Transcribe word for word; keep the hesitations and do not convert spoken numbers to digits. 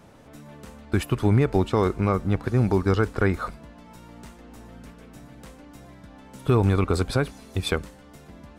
То есть тут в уме получалось, необходимо было держать троих. Стоило мне только записать, и все.